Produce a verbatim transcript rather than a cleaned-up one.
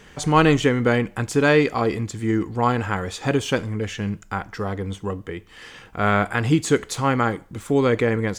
My name's Jamie Bain, and today I interview Ryan Harris, Head of Strength and Conditioning at Dragons Rugby. Uh, and he took time out before their game against